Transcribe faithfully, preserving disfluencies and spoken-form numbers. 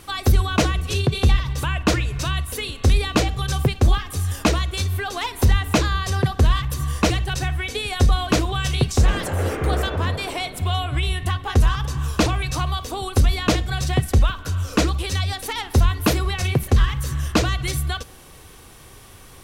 Boys, you a bad idiot, bad breed, bad seed. Me a make no fi quats, bad influence. That's all on no got. Get up every day about you a lick shot. Put up on the heads, but real top a top. Hurry come up fools, me a make no chest back. Looking at yourself and see where it's at. Bad is not.